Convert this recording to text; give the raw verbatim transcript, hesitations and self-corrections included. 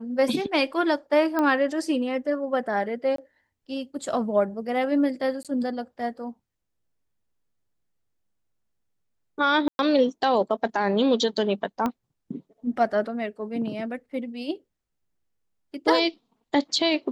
वैसे मेरे को लगता है कि हमारे जो सीनियर थे वो बता रहे थे कि कुछ अवार्ड वगैरह भी मिलता है जो सुंदर लगता है तो। हाँ हाँ, मिलता होगा, पता नहीं, मुझे तो नहीं पता। पता तो मेरे को भी नहीं है बट फिर भी तो कितना। एक अच्छा, एक